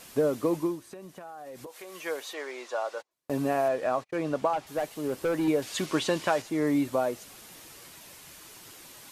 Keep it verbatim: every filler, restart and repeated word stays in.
the Gogu Sentai Bokenger series. Uh, the, and that I'll show you in the box is actually the thirtieth Super Sentai series by